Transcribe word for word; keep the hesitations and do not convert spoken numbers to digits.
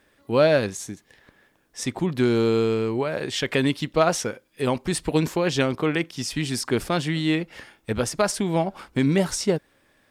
Ouais, c'est, c'est cool de... Ouais, chaque année qui passe. Et en plus, pour une fois, j'ai un collègue qui suit jusqu'à fin juillet. Et ben, c'est pas souvent, mais merci à